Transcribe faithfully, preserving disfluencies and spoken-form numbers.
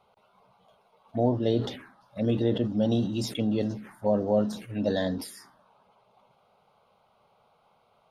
More late emigrated many East Indian warlords in the lands.